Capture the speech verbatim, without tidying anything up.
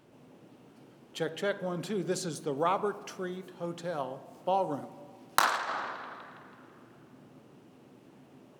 Check, check, one, two. This is the Robert Treat Hotel Ballroom.